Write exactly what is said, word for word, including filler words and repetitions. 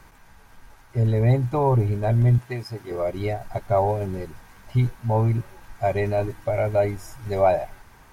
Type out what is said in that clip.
El evento originalmente se llevaría a cabo en el T-Mobile Arena de Paradise, Nevada.